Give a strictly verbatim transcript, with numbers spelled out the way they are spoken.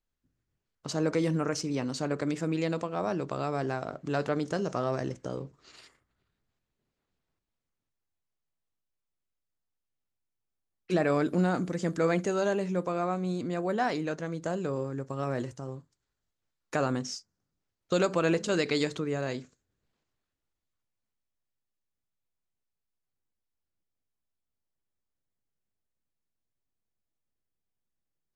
O sea, lo que ellos no recibían. O sea, lo que mi familia no pagaba, lo pagaba la, la otra mitad, la pagaba el Estado. Claro, una, por ejemplo, veinte dólares lo pagaba mi, mi abuela y la otra mitad lo, lo pagaba el Estado cada mes. Solo por el hecho de que yo estudiara ahí.